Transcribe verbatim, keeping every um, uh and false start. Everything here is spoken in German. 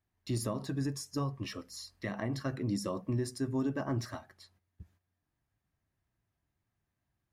Die Sorte besitzt Sortenschutz, der Eintrag in die Sortenliste wurde beantragt.